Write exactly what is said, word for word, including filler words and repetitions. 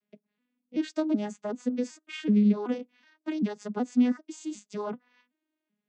И чтобы не остаться без шевелюры, придется под смех сестер